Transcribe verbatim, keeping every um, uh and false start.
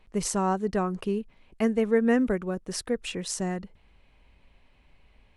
They saw the donkey, and they remembered what the Scripture said.